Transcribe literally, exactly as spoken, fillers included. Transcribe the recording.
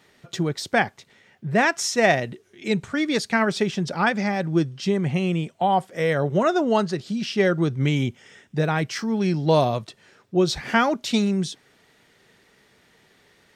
to expect. That said, in previous conversations I've had with Jim Haney off air, one of the ones that he shared with me that I truly loved was how teams